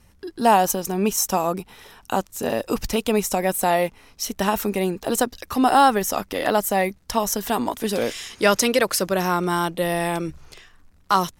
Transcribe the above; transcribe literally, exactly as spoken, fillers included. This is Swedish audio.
lära sig sina misstag, att uh, upptäcka misstag, att så här, shit, det här funkar inte, eller så här, komma över saker, eller att så här, ta sig framåt, förstår du? Jag tänker också på det här med uh, att